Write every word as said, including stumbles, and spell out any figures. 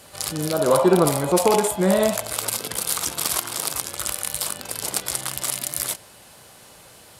みんなで分けるのにも良さそうですね。